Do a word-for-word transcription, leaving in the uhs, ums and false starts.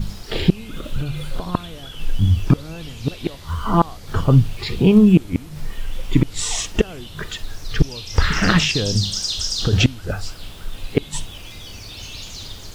Keep the fire burning. Let your heart continue to be stoked towards passion for Jesus. It's